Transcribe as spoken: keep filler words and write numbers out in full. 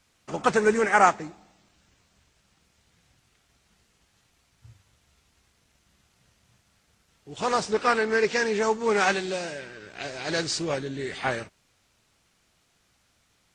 وقتل مليون عراقي. وخلاص لقانا الامريكان يجاوبونا على على السؤال اللي حاير.